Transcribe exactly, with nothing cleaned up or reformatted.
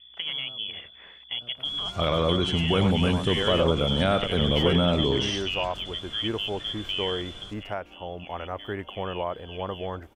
Agradable, es un buen momento para veranear. Enhorabuena a los